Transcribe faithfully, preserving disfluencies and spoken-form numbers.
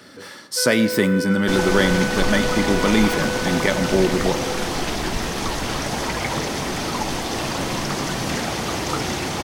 say things in the middle of the ring that make people believe him and get on board with what